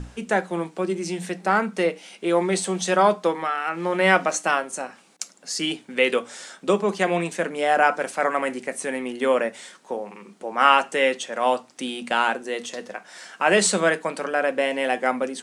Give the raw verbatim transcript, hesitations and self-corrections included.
con un po' di disinfettante e ho messo un cerotto, ma non è abbastanza. Sì, vedo. Dopo chiamo un'infermiera per fare una medicazione migliore, con pomate, cerotti, garze, eccetera. Adesso vorrei controllare bene la gamba di